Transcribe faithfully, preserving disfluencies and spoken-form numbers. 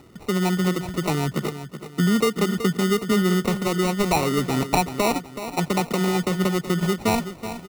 Finansowe pytania. Lider producent muzyczny, dziennikarz radiowy, dalej jedziemy. Aktor, osoba promująca zdrowy tryb życia,